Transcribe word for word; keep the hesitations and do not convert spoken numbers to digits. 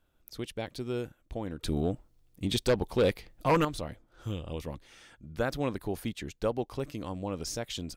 Switch back to the pointer tool. You just double click. Oh, no, I'm sorry. I was wrong. That's one of the cool features. Double clicking on one of the sections